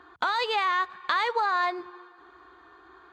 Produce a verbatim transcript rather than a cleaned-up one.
Oh yeah, I won!